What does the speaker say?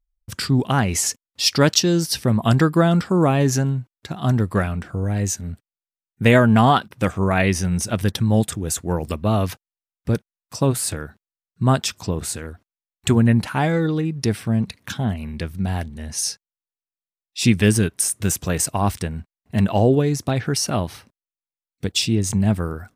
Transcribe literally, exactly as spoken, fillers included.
of true ice stretches from underground horizon to underground horizon. They are not the horizons of the tumultuous world above, but closer, much closer, to an entirely different kind of madness. She visits this place often, and always by herself, but she is never